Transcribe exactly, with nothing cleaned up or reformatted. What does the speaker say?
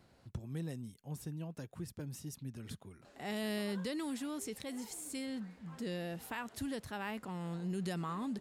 Pour Mélanie, enseignante à Quispamsis Middle School. Euh, de nos jours, c'est très difficile de faire tout le travail qu'on nous demande.